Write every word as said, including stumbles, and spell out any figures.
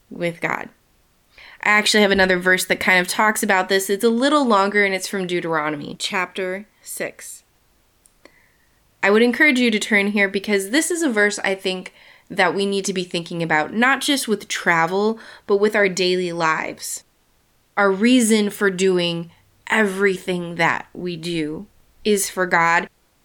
with God. I actually have another verse that kind of talks about this. It's a little longer, and it's from Deuteronomy, chapter six. I would encourage you to turn here because this is a verse I think that we need to be thinking about, not just with travel, but with our daily lives. Our reason for doing everything that we do is for God.